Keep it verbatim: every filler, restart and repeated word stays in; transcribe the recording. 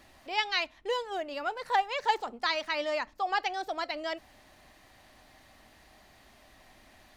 ได้ยังไงเรื่องอื่นอีกไม่เคยไม่เคยสนใจใครเลยอะส่งมาแต่เงินส่งมาแต่เงิน